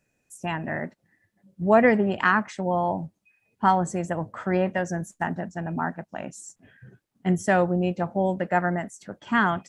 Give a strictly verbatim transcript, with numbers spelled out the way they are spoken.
standard. What are the actual policies that will create those incentives in the marketplace? And so we need to hold the governments to account